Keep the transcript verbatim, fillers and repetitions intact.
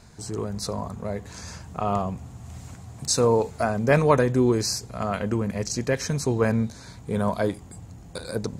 zero, and so on, right? Um, so and then what I do is uh, I do an edge detection. So when you know I at the